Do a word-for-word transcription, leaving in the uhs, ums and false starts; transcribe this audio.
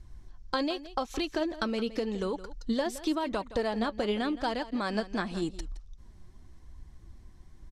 अनेक African American लोक लस किंवा डॉक्टरांना परिणामकारक मानत नाहीत.